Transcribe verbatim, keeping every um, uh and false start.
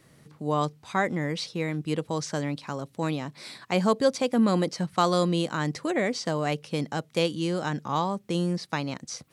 Wealth Partners here in beautiful Southern California. I hope you'll take a moment to follow me on Twitter so I can update you on all things finance.